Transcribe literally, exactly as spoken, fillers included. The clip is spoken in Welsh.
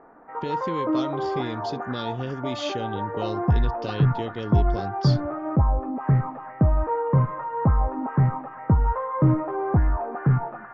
Beth yw ei barn chi am sut mae heddweision yn gweld unedau yn diogelu plant?